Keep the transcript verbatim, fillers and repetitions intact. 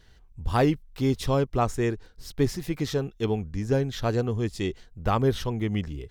vibe কে ছয় প্লাসের specification এবং ডিজাইন সাজানো হয়েছে দামের সঙ্গে মিলিয়ে